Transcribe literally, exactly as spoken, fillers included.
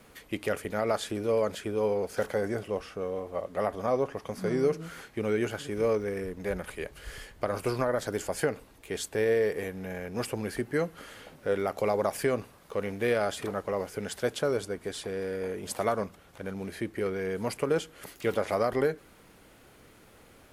y que al final ha sido, han sido cerca de diez los uh, galardonados, los concedidos, uh-huh. y uno de ellos ha sido de, de energía. Para nosotros es una gran satisfacción que esté en eh, nuestro municipio. Eh, la colaboración con IMDEA ha sido una colaboración estrecha desde que se instalaron en el municipio de Móstoles. Quiero trasladarle